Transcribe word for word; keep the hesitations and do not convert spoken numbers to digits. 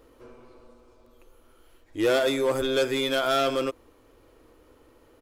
يا أيها الذين آمنوا